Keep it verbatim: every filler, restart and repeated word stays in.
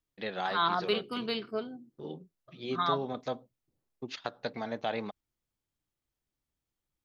मेरे राय की हाँ जरूरत बिल्कुल थी। बिल्कुल। तो ये हाँ तो मतलब कुछ हद तक मैंने तारी